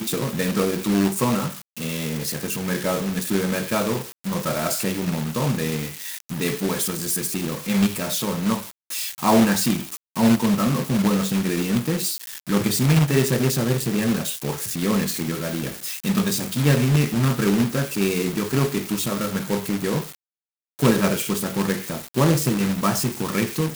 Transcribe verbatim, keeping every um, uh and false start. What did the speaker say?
dicho, dentro de tu zona, eh, si haces un, mercado, un estudio de mercado, notarás que hay un montón de, de puestos de este estilo. En mi caso, no. Aún así, aún contando con buenos ingredientes, lo que sí me interesaría saber serían las porciones que yo daría. Entonces aquí ya viene una pregunta que yo creo que tú sabrás mejor que yo. ¿Cuál es la respuesta correcta? ¿Cuál es el envase correcto